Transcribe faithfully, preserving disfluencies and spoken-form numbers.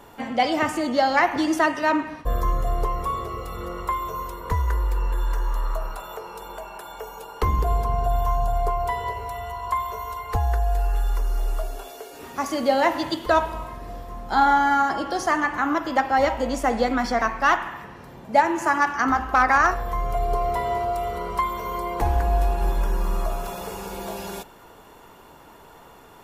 dari hasil dia live di Instagram. Hasil dia live di TikTok. Uh, itu sangat amat tidak layak jadi sajian masyarakat dan sangat amat parah.